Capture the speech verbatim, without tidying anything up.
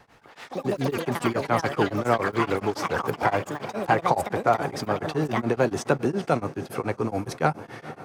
liten fler transaktioner av villor och bostäder per, per capita liksom över tid. Men det är väldigt stabilt annat utifrån ekonomiska